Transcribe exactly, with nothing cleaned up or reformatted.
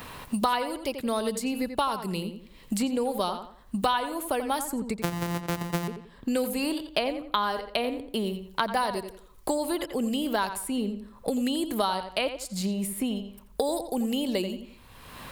biotechnology ਵਿਭਾਗ ਨੇ ਜਿਨੋਵਾ ਬਾਇਓਫਾਰਮਾਸਿਊਟੀਕਲ novel M R ਐਨ ਏ ਆਧਾਰਿਤ ਕੋਵਿਡ ਉੱਨੀ ਵੈਕਸੀਨ ਉਮੀਦਵਾਰ ਐਚ ਜੀ ਸੀ ਓ ਉੱਨੀ ਲਈ